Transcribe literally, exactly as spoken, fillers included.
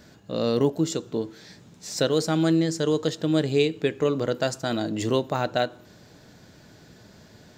रोखू शकतो. सर्वसामान्य सर्व कस्टमर हे पेट्रोल भरत असताना झिरो पाहतात.